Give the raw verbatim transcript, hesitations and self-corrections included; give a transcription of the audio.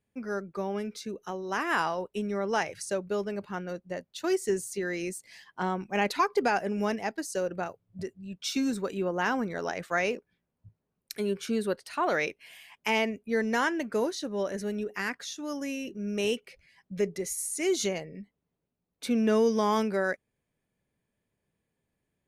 longer going to allow in your life. So building upon the, that choices series, um, and I talked about in one episode about th- you choose what you allow in your life, right? And you choose what to tolerate. And your non-negotiable is when you actually make the decision to no longer